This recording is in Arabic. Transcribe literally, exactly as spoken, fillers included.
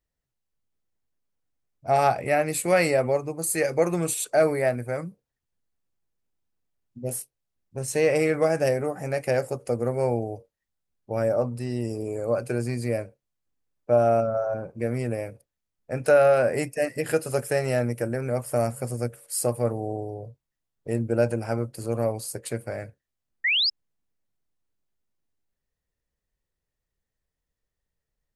اه يعني شوية برضو، بس برضو مش قوي يعني، فاهم. بس بس هي هي الواحد هيروح هناك هياخد تجربة و... وهيقضي وقت لذيذ يعني، فجميلة يعني. انت ايه تاني، ايه خططك تاني يعني؟ كلمني اكتر عن خططك في السفر، و ايه البلاد اللي حابب تزورها واستكشفها يعني.